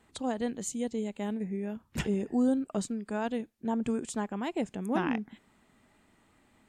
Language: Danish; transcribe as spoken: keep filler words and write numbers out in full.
tror jeg er den, der siger det, jeg gerne vil høre. Øh, uden at sådan gøre det. Nej, men du snakker mig ikke efter munden. Nej.